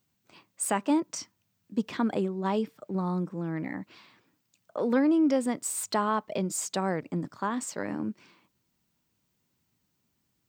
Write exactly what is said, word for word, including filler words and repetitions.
Second, become a lifelong learner. Learning doesn't stop and start in the classroom.